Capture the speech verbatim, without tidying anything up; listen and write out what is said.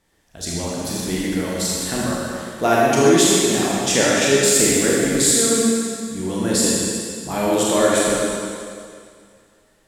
As he welcomes his baby girl in September, glad enjoy your sleep now, cherish it, savor it, because soon you will miss it. My oldest daughter's